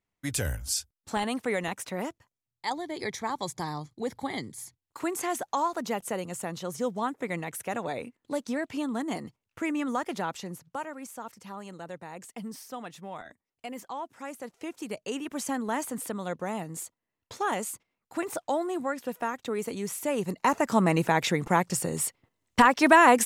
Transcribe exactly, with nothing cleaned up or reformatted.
returns. Planning for your next trip? Elevate your travel style with Quince. Quince has all the jet-setting essentials you'll want for your next getaway, like European linen, premium luggage options, buttery soft Italian leather bags, and so much more. And is all priced at fifty to eighty percent less than similar brands. Plus, Quince only works with factories that use safe and ethical manufacturing practices. Pack your bags